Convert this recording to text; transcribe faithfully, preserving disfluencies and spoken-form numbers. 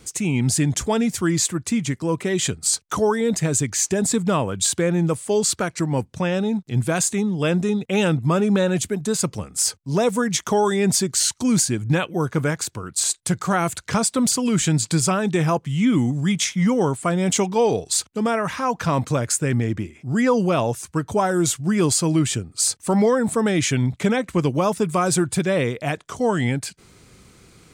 teams in twenty-three strategic locations. Corient has extensive knowledge spanning the full spectrum of planning, investing, lending, and money management disciplines. Leverage Corient's exclusive network of experts to craft custom solutions designed to help you reach your financial goals, no matter how complex they may be. Real wealth requires real solutions. For more information, connect with a wealth advisor today at Corient.